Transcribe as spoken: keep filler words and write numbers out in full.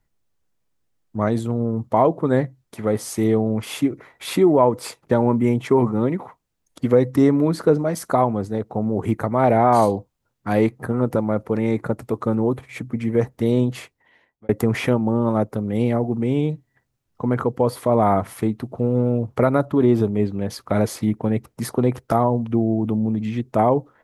mais um palco, né? Que vai ser um chill, chill out, que é um ambiente orgânico, que vai ter músicas mais calmas, né? Como o Rick Amaral, aí canta, mas porém aí canta tocando outro tipo de vertente. Vai ter um xamã lá também, algo bem, como é que eu posso falar? Feito com pra natureza mesmo, né? Se o cara se conec- desconectar do, do mundo digital